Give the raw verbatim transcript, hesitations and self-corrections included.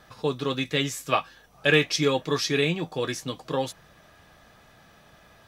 Od roditeljstva. Reč je o proširenju korisnog prostora